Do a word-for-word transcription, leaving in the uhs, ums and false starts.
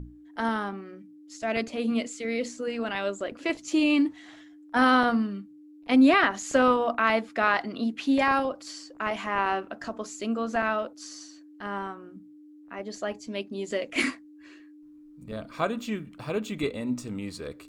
Um, started taking it seriously when I was like fifteen. Um, and yeah, so I've got an E P out. I have a couple singles out. Um, I just like to make music. Yeah. How did you, how did you get into music?